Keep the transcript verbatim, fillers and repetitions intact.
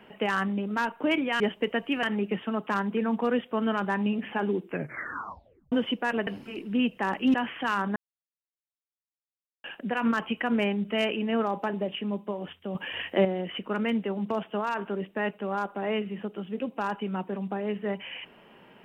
anni, ma quegli anni di aspettativa, anni che sono tanti, non corrispondono ad anni in salute. Quando si parla di vita in sana, drammaticamente in Europa al decimo posto, eh, sicuramente un posto alto rispetto a paesi sottosviluppati, ma per un paese